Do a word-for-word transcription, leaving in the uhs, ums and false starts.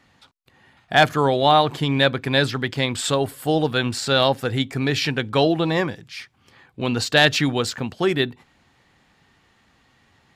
After a while, King Nebuchadnezzar became so full of himself that he commissioned a golden image. When the statue was completed,